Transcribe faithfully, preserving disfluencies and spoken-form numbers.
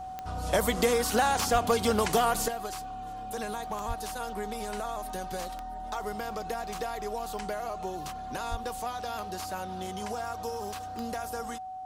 Every day is last supper, you know God severs. Feeling like my heart is hungry, me and love tempered. I remember daddy died, it was unbearable. Now I'm the father, I'm the son, anywhere I go. That's the reason.